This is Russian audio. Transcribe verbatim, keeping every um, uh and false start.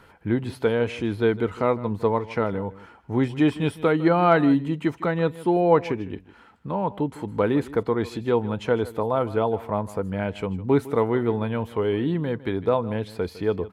Люди, стоящие за Эберхардом, заворчали: «Вы здесь не стояли, идите в конец очереди!» Но тут футболист, который сидел в начале стола, взял у Франца мяч. Он быстро вывел на нем свое имя и передал мяч соседу.